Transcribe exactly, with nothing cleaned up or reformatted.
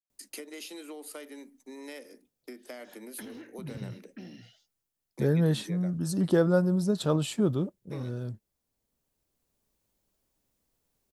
Kendi eşiniz olsaydı ne derdiniz o dönemde? Benim eşim, biz ilk evlendiğimizde çalışıyordu. Ee,